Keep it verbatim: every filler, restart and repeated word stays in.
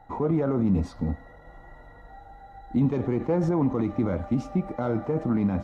Horia Lovinescu interpretează un colectiv artistic al Teatrului Național